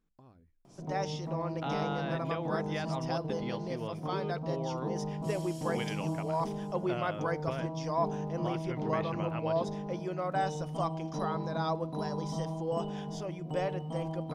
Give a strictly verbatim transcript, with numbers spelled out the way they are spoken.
Put that shit on the gang, and then uh, my no brothers yet is telling, and if I find out that you miss, then we break you off, or we uh, might break off your jaw and leave your blood on the walls, and you know that's a fucking crime that I would gladly sit for, so you better think about